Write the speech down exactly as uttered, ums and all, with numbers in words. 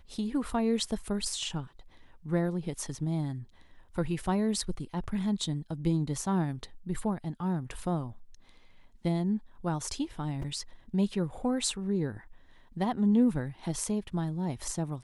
He who fires the first shot rarely hits his man, for he fires with the apprehension of being disarmed before an armed foe. Then, whilst he fires, make your horse rear. That maneuver has saved my life several